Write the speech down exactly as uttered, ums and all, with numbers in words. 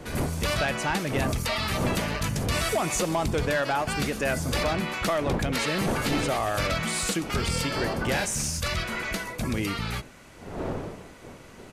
It's that time again. Once a month or thereabouts, we get to have some fun. Carlo comes in. He's our super secret guest. And we